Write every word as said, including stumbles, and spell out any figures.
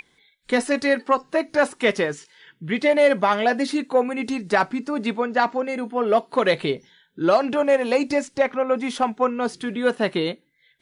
ক্যাসেটের প্রত্যেকটা স্কেচেস ব্রিটেনের বাংলাদেশি কমিউনিটির যাপিত জীবনযাপনের উপর লক্ষ্য রেখে লন্ডনের লেটেস্ট টেকনোলজি সম্পন্ন স্টুডিও থেকে